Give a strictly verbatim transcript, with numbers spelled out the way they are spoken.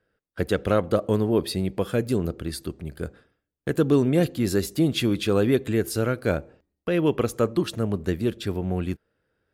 Хотя, правда, он вовсе не походил на преступника. Это был мягкий, застенчивый человек лет сорока, по его простодушному, доверчивому лицу.